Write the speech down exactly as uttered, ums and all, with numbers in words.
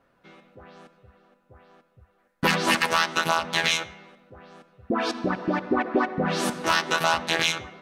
What the fuck, dude?